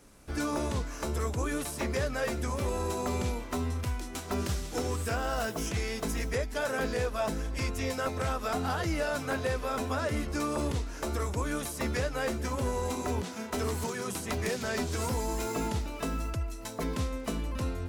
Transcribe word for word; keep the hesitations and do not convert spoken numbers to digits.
Другую себе найду. Удачи тебе, королева, иди направо, а я налево пойду. Другую себе найду, другую себе найду.